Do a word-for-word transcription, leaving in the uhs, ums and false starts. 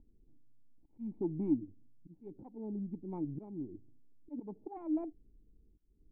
See so big. You see a couple of them when you get to Montgomery. Nigga, before I left